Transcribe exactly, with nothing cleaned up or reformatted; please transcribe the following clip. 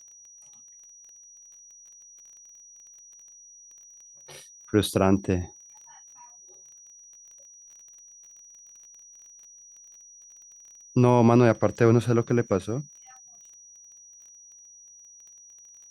Frustrante. No, mano, y aparte uno sabe lo que le pasó.